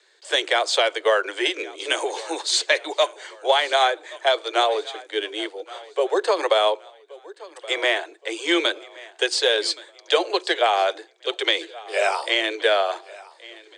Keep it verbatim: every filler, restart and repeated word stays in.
think outside the Garden of Eden. You know, we'll say, well, why not have the knowledge of good and evil? But we're talking about a man, a human that says, don't look to God, look to me. Yeah. And uh,